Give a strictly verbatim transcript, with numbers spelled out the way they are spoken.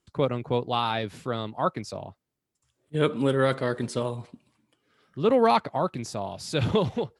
quote unquote live from Arkansas. Yep. Little Rock, Arkansas. Little Rock, Arkansas. So